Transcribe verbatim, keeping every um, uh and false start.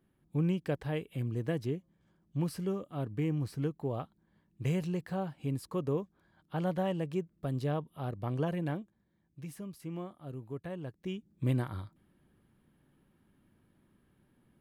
ᱩᱱᱤ ᱠᱟᱛᱷᱟᱭ ᱮᱢ ᱞᱮᱫᱟ ᱡᱮ ᱢᱩᱥᱞᱟᱹ ᱟᱨ ᱵᱮᱼᱢᱩᱥᱞᱟᱹ ᱠᱚᱣᱟᱜ ᱰᱷᱮᱨ ᱞᱮᱠᱷᱟ ᱦᱤᱸᱥ ᱠᱚᱫᱚ ᱟᱞᱟᱫᱟᱭ ᱞᱟᱹᱜᱤᱫ ᱯᱟᱧᱡᱟᱵᱽ ᱟᱨ ᱵᱟᱝᱞᱟ ᱨᱮᱱᱟᱜ ᱫᱤᱥᱚᱢ ᱥᱤᱢᱟᱹ ᱟᱹᱨᱩ ᱜᱚᱴᱟᱭ ᱞᱟᱹᱠᱛᱤ ᱢᱮᱱᱟᱜᱼᱟ ᱾